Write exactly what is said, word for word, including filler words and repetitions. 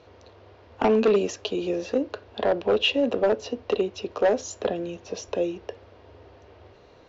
Английский язык рабочая двадцать третий класс страница стоит.